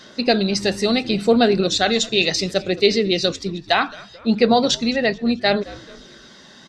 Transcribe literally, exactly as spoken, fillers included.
Pubblica amministrazione che in forma di glossario spiega, senza pretese di esaustività, in che modo scrivere alcuni termini